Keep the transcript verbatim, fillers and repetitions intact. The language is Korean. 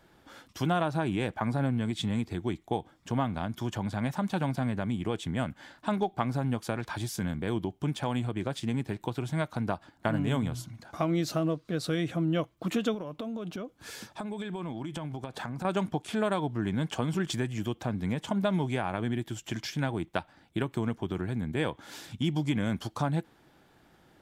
두 나라 사이에 방산협력이 진행이 되고 있고 조만간 두 정상의 삼 차 정상회담이 이루어지면 한국 방산 역사를 다시 쓰는 매우 높은 차원의 협의가 진행이 될 것으로 생각한다라는 음, 내용이었습니다. 방위산업에서의 협력 구체적으로 어떤 거죠? 한국, 일본은 우리 정부가 장사정포 킬러라고 불리는 전술지대지 유도탄 등의 첨단 무기의 아랍에미리트 수출을 추진하고 있다. 이렇게 오늘 보도를 했는데요. 이 무기는 북한 핵